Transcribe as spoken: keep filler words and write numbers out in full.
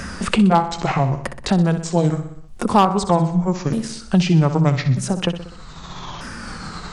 Eve came back to the hammock ten minutes later. The cloud was gone from her face, and she never mentioned the subject.